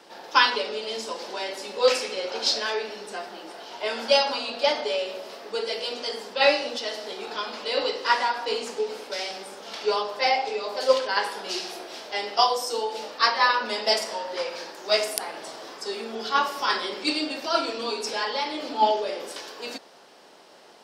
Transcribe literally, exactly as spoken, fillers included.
find the meanings of words, you go to the dictionary interface. And then when you get there with the games, it's very interesting. You can play with other Facebook friends, your, your fellow classmates, and also other members of the website. So you will have fun, and even before you know it, you are learning more words.